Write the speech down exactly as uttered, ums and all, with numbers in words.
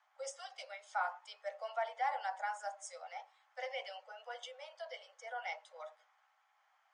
Quest'ultimo, infatti, per convalidare una transazione, prevede un coinvolgimento dell'intero network.